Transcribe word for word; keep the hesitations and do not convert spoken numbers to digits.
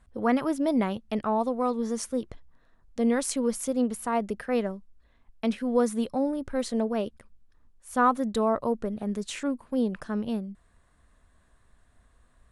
When it was midnight and all the world was asleep, the nurse who was sitting beside the cradle, and who was the only person awake, saw the door open and the true queen come in.